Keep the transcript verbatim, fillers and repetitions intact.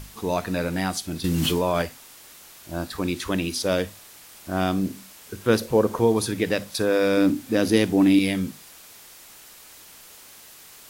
like in that announcement in July uh, twenty twenty. So um, the first port of call was to get that uh, those airborne E M